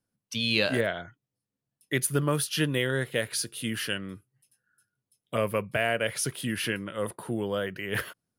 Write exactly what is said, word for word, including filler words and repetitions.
Dia. Yeah. It's the most generic execution of a bad execution of cool idea.